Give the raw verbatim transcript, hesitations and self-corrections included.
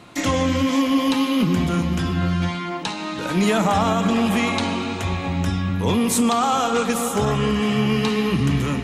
Stunden, denn hier haben wir uns mal gefunden.